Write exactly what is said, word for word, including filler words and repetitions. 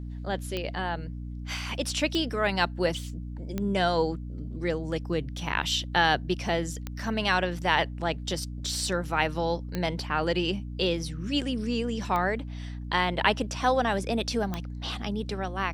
Let's see. Um, it's tricky growing up with no real liquid cash uh, because coming out of that like just survival mentality is really, really hard. And I could tell when I was in it too, I'm like, man, I need to relax.